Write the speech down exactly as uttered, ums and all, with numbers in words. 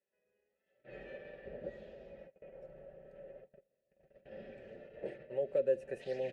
Ну-ка, дайте-ка сниму.